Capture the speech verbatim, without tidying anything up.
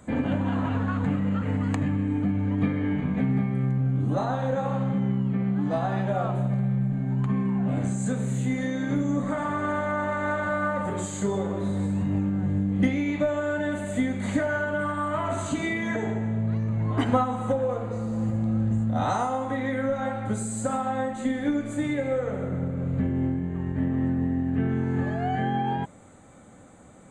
Light up, light up, as if you have a choice. Even if you cannot hear my voice, I'll be right beside you, dear.